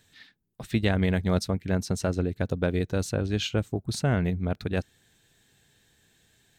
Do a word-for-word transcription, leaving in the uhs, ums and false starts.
a figyelmének nyolcvan-kilencven százalékát a bevételszerzésre fókuszálni, mert hogy